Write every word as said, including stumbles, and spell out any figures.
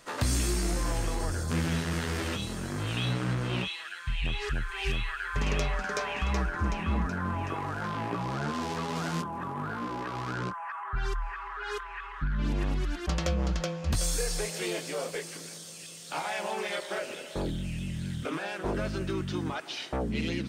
Is your victory. I am only a president. The man who doesn't do too much, he leaves